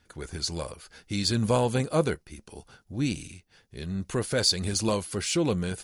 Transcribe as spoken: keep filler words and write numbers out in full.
with his love. He's involving other people, we, in professing his love for Shulamith,